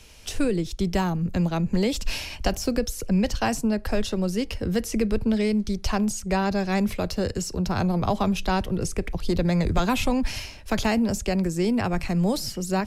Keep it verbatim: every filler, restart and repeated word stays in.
Natürlich die Damen im Rampenlicht. Dazu gibt's mitreißende kölsche Musik, witzige Büttenreden, die Tanzgarde Rheinflotte ist unter anderem auch am Start und es gibt auch jede Menge Überraschungen. Verkleiden ist gern gesehen, aber kein Muss, sagt